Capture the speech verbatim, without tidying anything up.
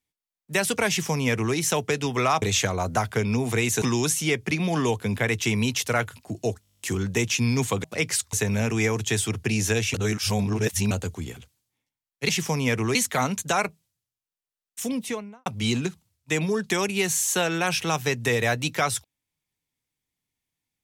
Deasupra șifonierului sau pe dubla greșeala, dacă nu vrei să plus, e primul loc în care cei mici trag cu ochiul, deci nu fă excuse, năruie orice surpriză și doi șomlu reținată cu el. Șifonierului riscant, dar funcționabil, de multe ori e să lași la vedere, adică